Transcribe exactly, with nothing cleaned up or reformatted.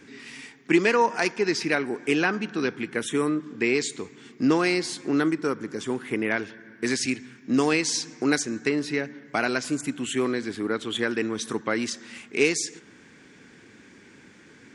Primero, hay que decir algo. El ámbito de aplicación de esto no es un ámbito de aplicación general. Es decir, no es una sentencia para las instituciones de seguridad social de nuestro país. Es